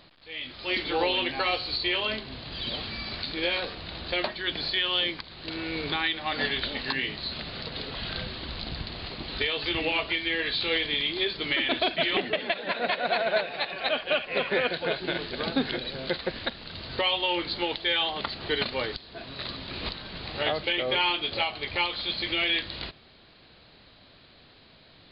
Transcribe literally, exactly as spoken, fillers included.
Flames are rolling across the ceiling. See that? Temperature at the ceiling, nine hundred-ish degrees. Dale's going to walk in there to show you that he is the man of steel. Crawl low and smoke Dale. That's good advice. All right, bank down. The top of the couch just ignited.